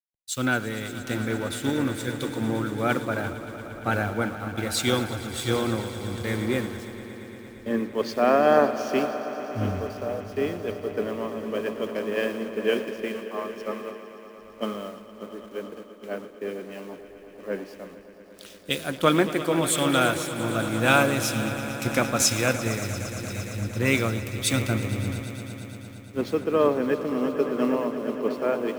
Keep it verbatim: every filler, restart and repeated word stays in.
zona de Itaimbeguazú, ¿no es cierto?, como lugar para, para bueno, ampliación, construcción o, o entrega de viviendas. En Posada, sí. En Posada, sí. Después tenemos en varias localidades del interior que seguimos avanzando con los, los diferentes planes que veníamos realizando. Eh, actualmente, ¿cómo son las modalidades y qué capacidad de, de entrega o de inscripción están teniendo? Nosotros en este momento tenemos en Posadas